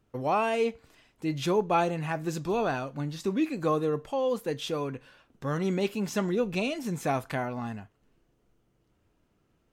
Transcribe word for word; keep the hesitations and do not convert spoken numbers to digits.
Why did Joe Biden have this blowout when just a week ago there were polls that showed Bernie making some real gains in South Carolina?